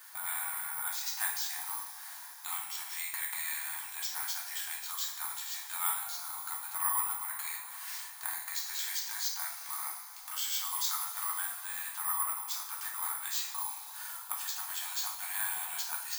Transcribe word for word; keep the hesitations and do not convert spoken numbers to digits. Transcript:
eh, assistència, no? Doncs, en fi, crec que hem d'estar satisfets els ciutadans i ciutadanes del Camp de Tarragona perquè aquestes festes, tant la processó del Sant Enterrament de Tarragona com Santa Tecla, així com la Festa Major de Sant Pere, han estat